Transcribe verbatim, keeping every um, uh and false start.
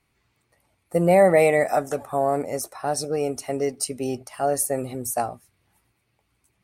The narrator of the poem is possibly intended to be Taliesin himself.